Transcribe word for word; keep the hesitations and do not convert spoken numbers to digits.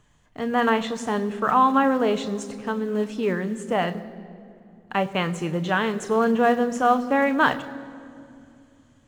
and then I shall send for all my relations to come and live here instead. I fancy the giants will enjoy themselves very much.